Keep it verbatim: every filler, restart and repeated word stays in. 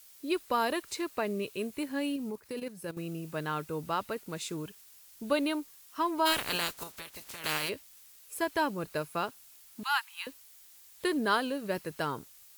یہِ پارک چھےٚ پننہِ انتہٲئی مختلف زمینی بناوٹو باپتھ مشہوٗر بۄنِم ہموار علاقو پٮ۪ٹھٕ چڑایہِ، سطح مرتفع، وادیہِ تہٕ نالہٕ ویتہٕ تام۔